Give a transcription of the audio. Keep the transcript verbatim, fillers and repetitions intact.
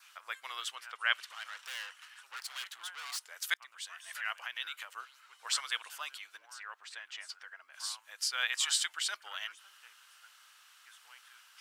Like one of those ones the rabbit's behind right there, where it's only up to his waist, that's fifty percent. If you're not behind any cover, or someone's able to flank you, then it's zero percent chance that they're going to miss. It's uh, it's just super simple, and